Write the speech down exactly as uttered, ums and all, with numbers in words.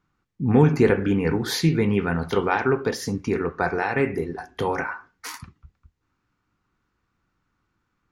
Molti rabbini russi venivano a trovarlo per sentirlo parlare della Torah.